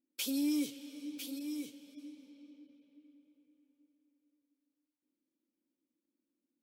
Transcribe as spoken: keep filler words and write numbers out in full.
P P